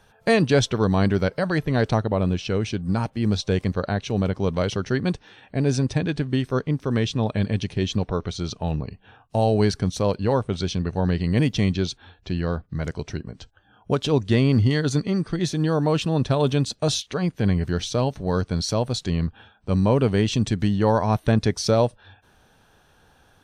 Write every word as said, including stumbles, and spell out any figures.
And just a reminder that everything I talk about on this show should not be mistaken for actual medical advice or treatment and is intended to be for informational and educational purposes only. Always consult your physician before making any changes to your medical treatment. What you'll gain here is an increase in your emotional intelligence, a strengthening of your self-worth and self-esteem, the motivation to be your authentic self,